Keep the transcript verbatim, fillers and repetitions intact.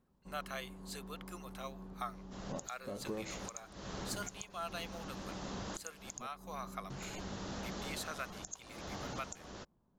नाथाय जोबोद गोमोथाव आं आरो जोंनि नखरा सोरनि मा दाय मावदोंमोन, सोरनि मा खहा खालामखो बिब्दि साजानि गिलिर बिबान बाननो